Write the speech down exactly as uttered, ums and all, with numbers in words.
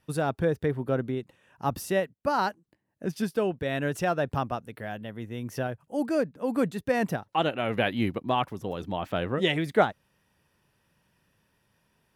Uh, Perth people got a bit upset, but it's just all banter. It's how they pump up the crowd and everything. So all good, all good, just banter. I don't know about you, but Mark was always my favourite. Yeah, he was great.